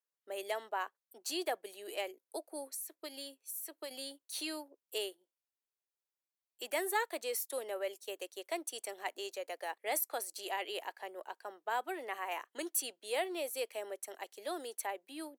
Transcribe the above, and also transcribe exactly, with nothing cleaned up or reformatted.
mai lamba G W L uku sifili sifili Q A. Idan za ka je store na Welke da ke kan titin Hadeja daga Rescos G R A a Kano akan babur na haya, minti biyar ne zai kai mutum a kilomita biyu